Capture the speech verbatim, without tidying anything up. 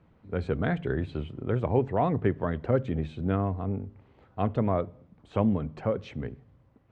They said, Master, he says, there's a whole throng of people around touching you. He says, no, I'm, I'm talking about someone touched me.